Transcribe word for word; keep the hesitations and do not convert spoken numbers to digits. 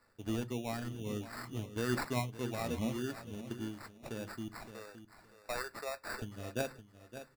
So the Echo line was, you know, very strong for a lot of years. You know, it was chassis, fire trucks, and uh, that.